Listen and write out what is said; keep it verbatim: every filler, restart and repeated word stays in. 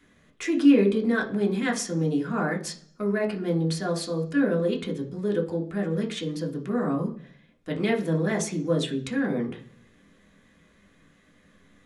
Tregear did not win half so many hearts, or recommend himself so thoroughly to the political predilections of the borough, but nevertheless he was returned.